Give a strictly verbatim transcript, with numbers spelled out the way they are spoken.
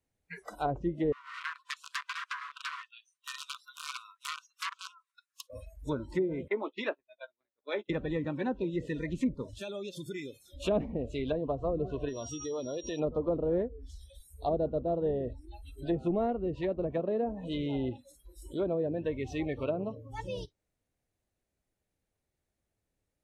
Así que... Bueno, ¿qué, qué mochila se sacaron? Porque hay que ir a pelear el campeonato y es el requisito. Ya lo había sufrido. Ya, sí, el año pasado lo sufrimos, así que bueno, este nos tocó al revés. Ahora tratar de, de sumar, de llegar a todas las carreras y, y bueno, obviamente hay que seguir mejorando.